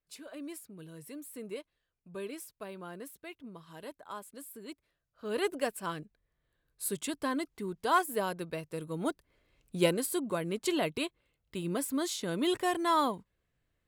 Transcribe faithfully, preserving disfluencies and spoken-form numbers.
چھ أمس ملٲزم سٕنٛد بٔڑس پیمانس پیٹھ مہارت آسنہٕ سۭتۍ حٲرت گژھان۔ سُہ چھ تنہٕ تیوٗتاہ زیادٕ بہتر گوٚمت ینہٕ سُہ گۄڑنچہ لٹہ ٹیمس منٛز شٲمل کرنہٕ آو۔